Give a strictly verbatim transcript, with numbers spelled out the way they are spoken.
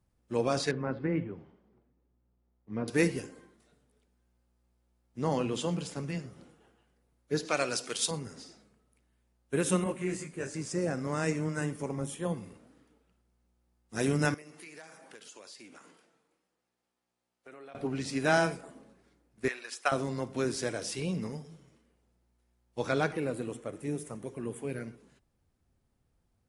lo va a hacer más bello, más bella. No, los hombres también. Es para las personas. Pero eso no quiere decir que así sea, no hay una información. Hay una mentira persuasiva. Pero la publicidad del Estado no puede ser así, ¿no? Ojalá que las de los partidos tampoco lo fueran.